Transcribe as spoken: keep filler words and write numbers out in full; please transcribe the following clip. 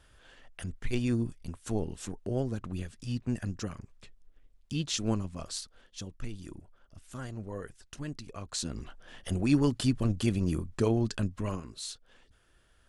and pay you in full for all that we have eaten and drunk. Each one of us shall pay you a fine worth twenty oxen, and we will keep on giving you gold and bronze,